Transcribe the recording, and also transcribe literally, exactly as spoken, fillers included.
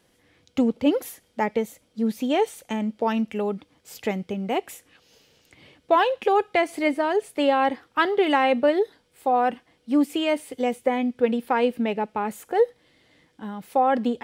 two things, that is U C S and point load strength index. Point load test results, they are unreliable for U C S less than twenty-five megapascal uh, for the